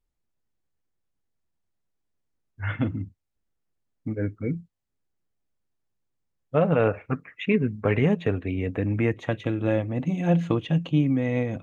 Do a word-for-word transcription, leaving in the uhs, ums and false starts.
बिल्कुल। बस सब चीज बढ़िया चल रही है, दिन भी अच्छा चल रहा है। मैंने यार सोचा कि मैं